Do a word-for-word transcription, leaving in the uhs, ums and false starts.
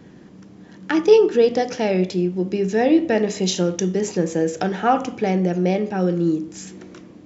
I think greater clarity would be very beneficial to businesses on how to plan their manpower needs